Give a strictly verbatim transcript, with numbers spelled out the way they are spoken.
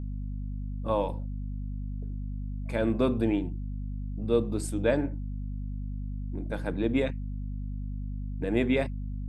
اه كان ضد مين؟ ضد السودان، منتخب ليبيا، ناميبيا،